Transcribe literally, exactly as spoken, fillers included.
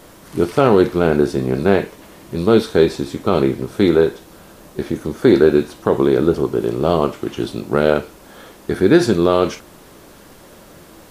Your thyroid gland is in your neck. In most cases you can't even feel it. If you can feel it, it's probably a little bit enlarged, which isn't rare. If it is enlarged,